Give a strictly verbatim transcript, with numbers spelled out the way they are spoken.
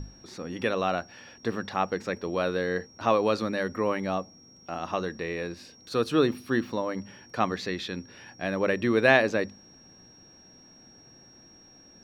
So you get a lot of different topics like the weather, how it was when they were growing up, uh, how their day is. So it's really free-flowing conversation. And what I do with that is I